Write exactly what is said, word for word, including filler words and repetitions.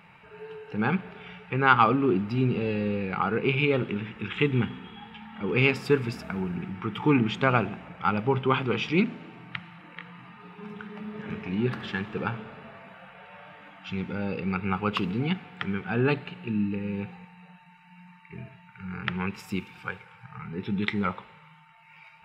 تمام. هنا هقول له اديني آه ايه هي الخدمه او ايه هي السيرفيس او البروتوكول اللي بيشتغل على بورت واحد وعشرين كلير عشان تبقى عشان يبقى ما تنخبطش الدنيا. تمام. قال لك ال انا عملت سيف فايل لقيته اديت لي رقم